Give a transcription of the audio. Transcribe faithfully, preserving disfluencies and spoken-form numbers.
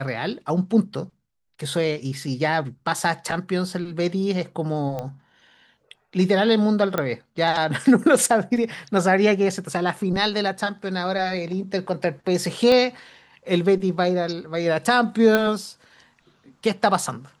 real a un punto, que eso es, y si ya pasa a Champions el Betis es como literal el mundo al revés. Ya no, lo sabría, no sabría qué es esto. O sea, la final de la Champions ahora el Inter contra el P S G, el Betis va a ir, al, va a, ir a Champions. ¿Qué está pasando?